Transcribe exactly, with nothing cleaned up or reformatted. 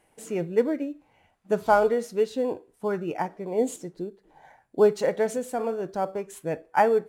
of Liberty, the founder's vision for the Acton Institute, which addresses some of the topics that I would